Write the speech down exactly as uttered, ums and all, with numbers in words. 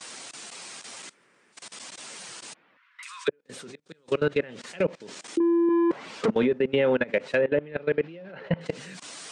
Pero en su tiempo yo me acuerdo que eran caros, pues. Como yo tenía una cachada de láminas repetidas,